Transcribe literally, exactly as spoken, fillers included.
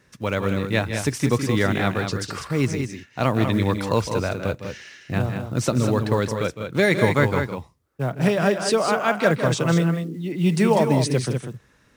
whatever. whatever yeah, yeah, sixty books a year on average. It's crazy. crazy. I don't read anywhere close to that, but yeah, yeah. that's something to work towards. But very cool, very cool. Yeah. Hey, I, so I've got a question. I mean, I mean, you, you do all these different